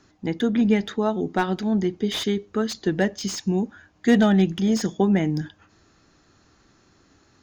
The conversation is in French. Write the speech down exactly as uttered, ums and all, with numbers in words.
n'est obligatoire au pardon des péchés post-baptismaux que dans l'Église romaine.